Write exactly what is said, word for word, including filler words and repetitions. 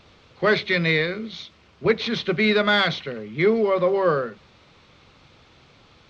Question is, which is to be the master, you or the Word?